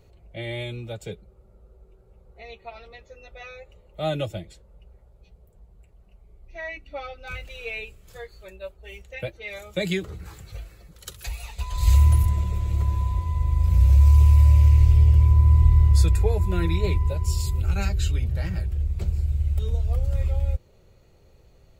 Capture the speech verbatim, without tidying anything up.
And that's it. Any condiments in the bag? Uh, no thanks. Okay, twelve ninety-eight, first window, please. Thank Th you. Thank you. So twelve ninety-eight, that's not actually bad.